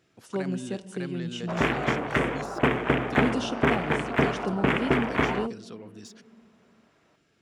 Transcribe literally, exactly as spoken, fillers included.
В словно Кремль, сердце ее Kremlin ничего не legislation значило. is Люди шептались, что мы уверенно шли